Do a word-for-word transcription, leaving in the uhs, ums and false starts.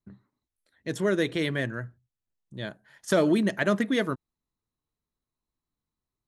It's where they came in. r- Yeah. So we, I don't think we ever